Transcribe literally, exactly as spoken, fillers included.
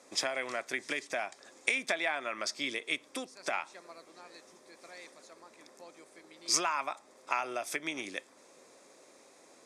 Lanciare una tripletta italiana al maschile e tutta slava al femminile.